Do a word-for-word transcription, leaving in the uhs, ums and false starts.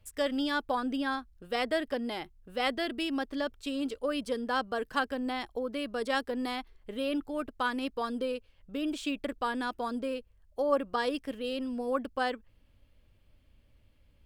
करनियां पौंदियां वैदर कन्नै वैदर बी मतलब चेंज होई जंदा बरखा कन्नै ओह्दे बजह कन्नै रेनकोट पाने पौंदे बिंड शीटर पाना पौंदे होर बाइक रेन मोड पर